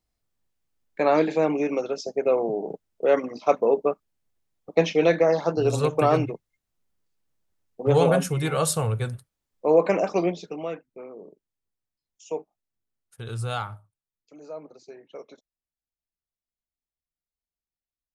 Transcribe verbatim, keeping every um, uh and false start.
كان عامل لي فيها مدير مدرسة كده و... ويعمل حبة قبة. ما كانش بينجح أي حد غير لما بالظبط يكون كده. عنده هو ما وبياخد كانش عنده. مدير اصلا ولا كده؟ هو كان آخره بيمسك المايك آه، الصبح في الاذاعه. في الإذاعة المدرسية مش عارف.